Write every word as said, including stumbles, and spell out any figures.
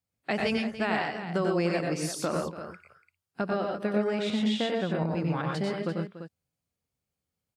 I think, I think that, that the way that we spoke about the relationship and what we wanted with